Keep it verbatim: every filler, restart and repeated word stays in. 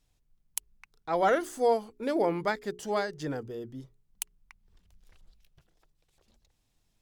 Awarefoɔ ne wɔn ba ketewa gyina baabi.